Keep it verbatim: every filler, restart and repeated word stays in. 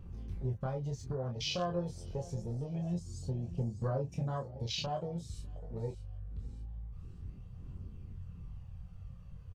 If I just go on the shadows, this is the luminous, so you can brighten out the shadows, right?